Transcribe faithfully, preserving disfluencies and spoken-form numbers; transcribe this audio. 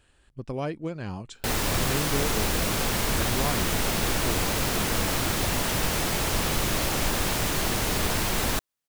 But the light went out, the main door opened, and light poured.